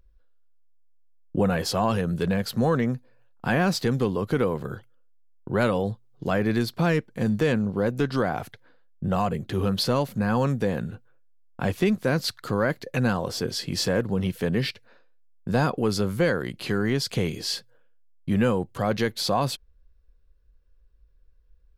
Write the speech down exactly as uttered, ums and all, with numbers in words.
When I saw him the next morning, I asked him to look it over. Rettel lighted his pipe and then read the draft, nodding to himself now and then. "I think that's correct analysis," he said when he finished. "That was a very curious case. You know Project Saucer